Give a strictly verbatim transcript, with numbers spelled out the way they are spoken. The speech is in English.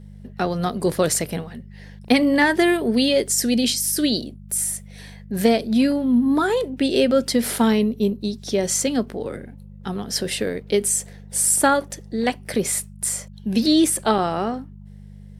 I will not go for a second one. Another weird Swedish sweets that you might be able to find in IKEA Singapore. I'm not so sure. It's salt lakrits. These are